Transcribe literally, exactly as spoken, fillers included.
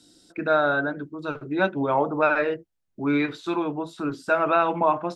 كده لاند كروزر ديت، ويقعدوا بقى ايه، ويفصلوا يبصوا للسما بقى هم